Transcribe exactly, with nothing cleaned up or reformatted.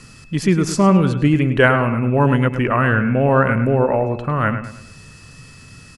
You see, the sun was beating down and warming up the iron more and more all the time.